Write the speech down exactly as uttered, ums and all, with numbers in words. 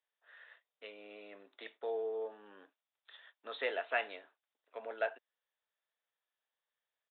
eh, tipo, mm, no sé, lasaña, como la,